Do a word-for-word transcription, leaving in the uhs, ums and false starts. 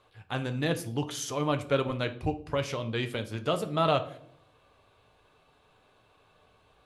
And the Nets look so much better when they put pressure on defense. It doesn't matter